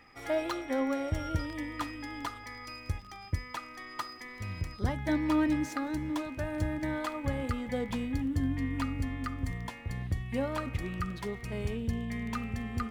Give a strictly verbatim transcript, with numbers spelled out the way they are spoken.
fade away, like the morning sun will burn away the dew. Your dreams will fade.